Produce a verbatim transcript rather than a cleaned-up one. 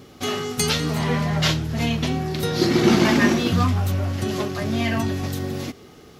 Freddy, mi gran amigo, mi compañero.